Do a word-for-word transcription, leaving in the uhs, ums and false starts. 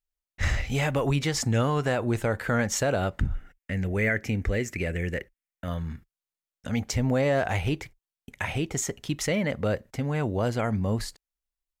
Yeah, but we just know that with our current setup and the way our team plays together, that um, I mean, Tim Weah. I hate to, I hate to say, keep saying it, but Tim Weah was our most